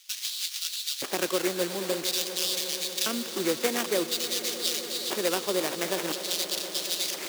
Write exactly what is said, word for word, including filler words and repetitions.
Está recorriendo el mundo en y decenas de autos debajo de las mesas.